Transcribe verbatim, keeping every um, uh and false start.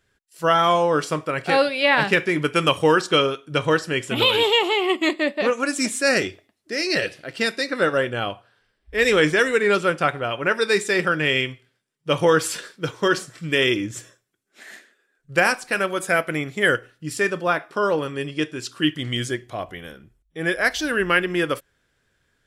Frau or something. I can't. Oh yeah. I can't think. But then the horse go. The horse makes a noise. what, what does he say? Dang it! I can't think of it right now. Anyways, everybody knows what I'm talking about. Whenever they say her name, the horse, the horse neighs. That's kind of what's happening here. You say the Black Pearl, and then you get this creepy music popping in, and it actually reminded me of the